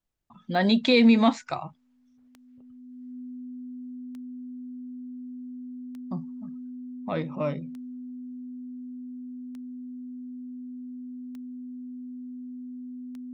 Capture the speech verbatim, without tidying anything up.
何系見ますか？あ、はいはい。